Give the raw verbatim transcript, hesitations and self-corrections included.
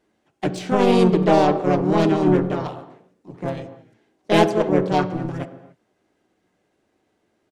a trained dog or a one-owner dog, okay? That's what we're talking about.